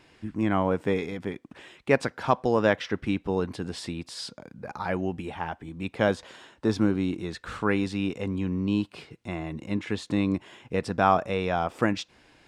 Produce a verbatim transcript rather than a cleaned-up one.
you know, if it, if it gets a couple of extra people into the seats, I will be happy, because this movie is crazy and unique and interesting. It's about a uh, French